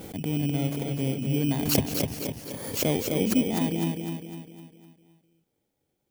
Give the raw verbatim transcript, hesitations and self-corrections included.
doing enough or that you're not. So everybody